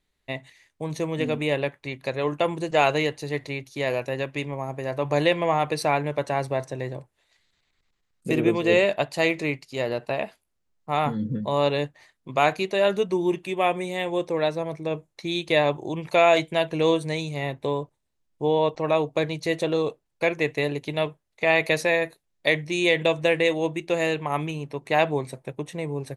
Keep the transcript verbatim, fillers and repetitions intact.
हैं, उनसे मुझे हम्म। कभी अलग ट्रीट कर रहे हैं, उल्टा मुझे ज़्यादा ही अच्छे से ट्रीट किया जाता है जब भी मैं वहाँ पे जाता हूँ, भले मैं वहाँ पे साल में पचास बार चले जाऊँ, फिर भी बिल्कुल मुझे सही। अच्छा ही ट्रीट किया जाता है। हाँ। हम्म हम्म। और बाकी तो यार जो दूर की मामी है वो थोड़ा सा मतलब ठीक है, अब उनका इतना क्लोज नहीं है तो वो थोड़ा ऊपर नीचे चलो कर देते हैं, लेकिन अब क्या है कैसे, at the end of the day वो भी तो है मामी, तो क्या बोल सकते हैं, कुछ नहीं बोल सकते।